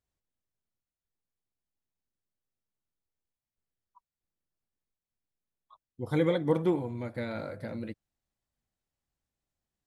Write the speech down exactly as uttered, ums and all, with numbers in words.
وخلي بالك برضو هم ك... كأمريكا.